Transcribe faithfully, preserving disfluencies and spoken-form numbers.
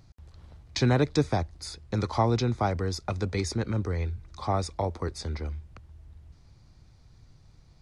Genetic defects in the collagen fibers of the basement membrane cause Alport syndrome.